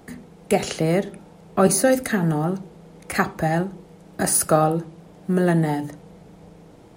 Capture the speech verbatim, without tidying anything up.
gellir, oesoedd canol, capel, ysgol, mlynedd.